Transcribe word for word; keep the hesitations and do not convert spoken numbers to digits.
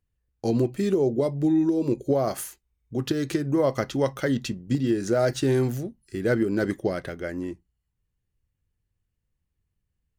Omupiira ogwa bbululu omukwafu guteekeddwa wakati wa kayiti bbiri eza kyenvu era byonna bikwataganye.